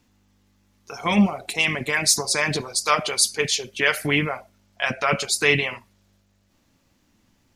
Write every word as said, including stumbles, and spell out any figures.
The homer came against Los Angeles Dodgers pitcher Jeff Weaver at Dodger Stadium.